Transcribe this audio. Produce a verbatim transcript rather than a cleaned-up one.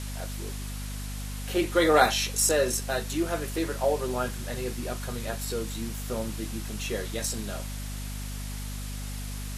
Absolutely. Kate Gregorash says, uh, do you have a favorite Oliver line from any of the upcoming episodes you've filmed that you can share? Yes and no.